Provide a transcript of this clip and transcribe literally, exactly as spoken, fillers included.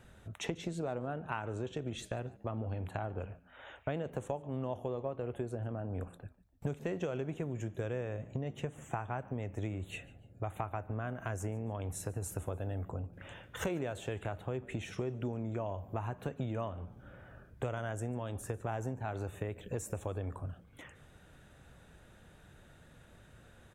چه چیزی برای من ارزش بیشتر و مهمتر داره و این اتفاق ناخودآگاه داره توی ذهن من میفته. نکته جالبی که وجود داره اینه که فقط مدریک و فقط من از این مایندست استفاده نمی‌کنیم. خیلی از شرکت‌های پیشرو دنیا و حتی ایران دارن از این مایندست و از این طرز فکر استفاده می‌کنن.